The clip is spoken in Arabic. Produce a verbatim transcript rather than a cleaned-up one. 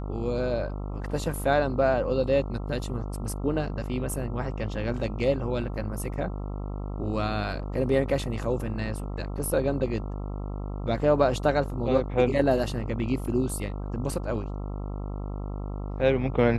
و- واكتشف فعلا بقى الأوضة ديت ما طلعتش مس- مسكونة، ده في مثلا واحد كان شغال دجال هو اللي كان ماسكها، وكان بيعمل كده عشان يخوف الناس وبتاع. قصة جامدة جدا. بعد كده بقى اشتغل في موضوع طيب حلو. الدجالة ده عشان كان بيجيب فلوس، يعني هتتبسط قوي. حلو، ممكن